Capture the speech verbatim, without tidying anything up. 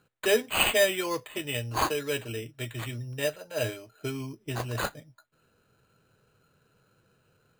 Don't share your opinions so readily because you never know who is listening.